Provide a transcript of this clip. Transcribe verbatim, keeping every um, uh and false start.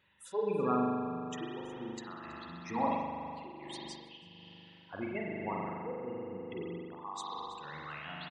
floating around two or three times, enjoying the peculiar sensation. I began to wonder what they were doing in the hospitals during my absence.